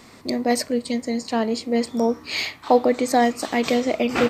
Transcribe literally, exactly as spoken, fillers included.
Best collections and stylish, best book, Hogwarts Designs, ideas and